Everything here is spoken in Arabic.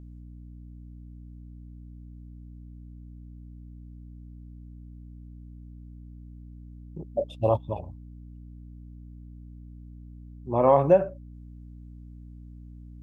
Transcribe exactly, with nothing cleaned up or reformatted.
بصراحة مرة واحدة.